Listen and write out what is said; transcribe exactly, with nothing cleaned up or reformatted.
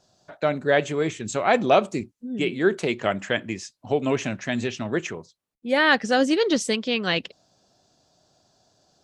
on graduation. So I'd love to mm. get your take on tra- these whole notion of transitional rituals. Yeah. Cause I was even just thinking like,